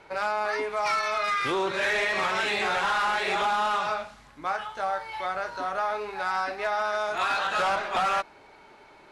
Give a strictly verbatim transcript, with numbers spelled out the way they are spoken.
सूत्रे मणिगणाइव मत्तः परतरं नान्यत्